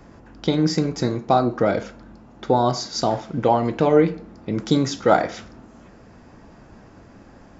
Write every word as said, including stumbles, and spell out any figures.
Kensington Park Drive, Tuas South Dormitory and King's Drive.